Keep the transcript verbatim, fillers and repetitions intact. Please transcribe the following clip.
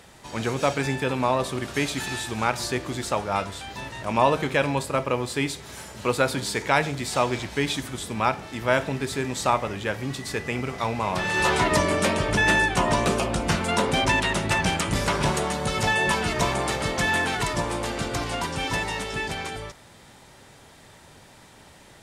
onde eu vou estar apresentando uma aula sobre peixe e frutos do mar secos e salgados. É uma aula que eu quero mostrar para vocês o processo de secagem de salga de peixe e frutos do mar e vai acontecer no sábado, dia vinte de setembro, a uma hora.